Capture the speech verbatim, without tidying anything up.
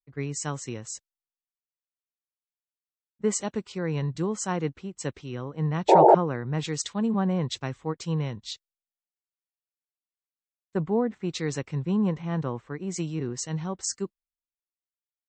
degrees Celsius. This Epicurean dual-sided pizza peel in natural color measures twenty-one inch by fourteen inch. The board features a convenient handle for easy use and helps scoop